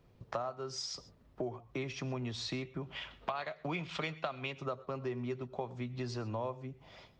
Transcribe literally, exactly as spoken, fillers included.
por este município para o enfrentamento da pandemia do covid dezenove